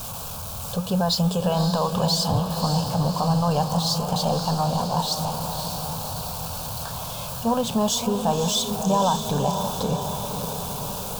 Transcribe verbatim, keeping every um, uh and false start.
Toki varsinkin rentoutuessani on ehkä mukava nojata sitä selkänojaa vasten. Ja olisi myös hyvä, jos jalat ylettyy.